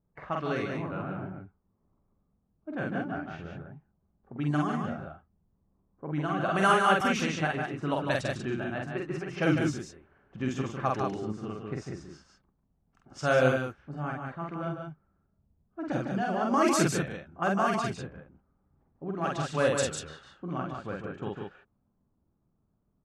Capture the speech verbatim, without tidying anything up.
Cuddly? I don't know. I don't know, actually. Probably neither. Probably neither. I mean, I, I appreciate that it's a lot better to do that. It's a bit, it's a bit show-businessy to do sort of cuddles and sort of kisses. So, was I a cuddler? I don't know. I might have been. I might have been. I wouldn't like to swear to it. I wouldn't like to swear to it at all.